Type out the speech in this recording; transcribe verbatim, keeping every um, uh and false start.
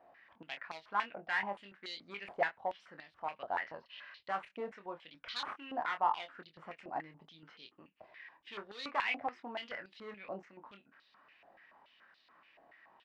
bei Kaufland und daher sind wir jedes Jahr professionell vorbereitet. Das gilt sowohl für die Kassen, aber auch für die Besetzung an den Bedientheken. Für ruhige Einkaufsmomente empfehlen wir unseren Kunden